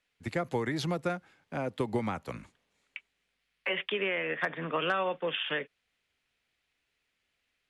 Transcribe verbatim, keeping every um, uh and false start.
ειδικά πορίσματα α, των κομμάτων. Ε, κύριε Χατζηνικολάου, όπως